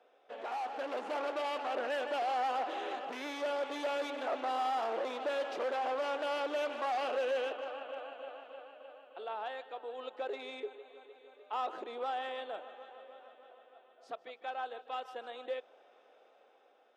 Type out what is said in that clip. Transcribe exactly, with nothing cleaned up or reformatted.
कातिल ज़रबा मरेदा दिया दिया न मारी दे छुड़ावा नाल मारे अल्लाह कबूल करी। आखिरी वाइन स्पीकर वाले पास नहीं देख